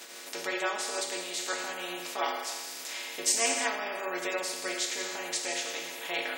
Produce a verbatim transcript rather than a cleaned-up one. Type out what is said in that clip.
The breed also has been used for honeying fox. Its name, however, reveals the breed's true hunting specialty, hare.